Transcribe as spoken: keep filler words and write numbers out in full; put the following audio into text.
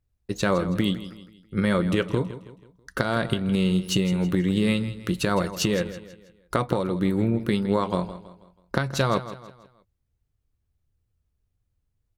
cawa abic me odiko ka inge ceng obi ryeny pi cawa acel ka pol obi umo piny woko ka cawa